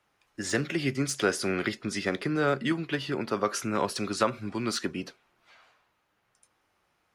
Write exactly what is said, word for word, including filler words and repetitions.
Sämtliche Dienstleistungen richten sich an Kinder, Jugendliche und Erwachsene aus dem gesamten Bundesgebiet.